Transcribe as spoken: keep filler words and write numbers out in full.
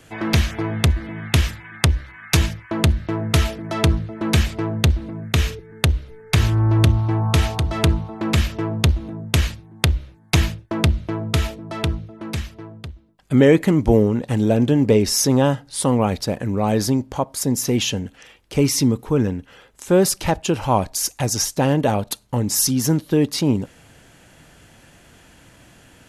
American-born and London-based singer, songwriter and rising pop sensation Casey McQuillan first captured hearts as a standout on season thirteen